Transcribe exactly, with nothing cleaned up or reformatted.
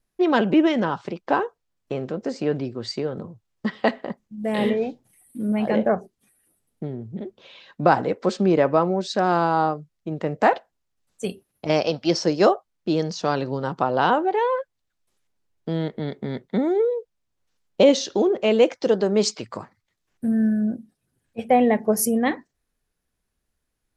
Animal vive en África y entonces yo digo sí o no. Dale, me ¿Vale? encantó. Ujú. Vale, pues mira, vamos a intentar. Sí. Eh, empiezo yo, pienso alguna palabra. Mm, mm, mm, mm. Es un electrodoméstico. Mm, ¿está en la cocina?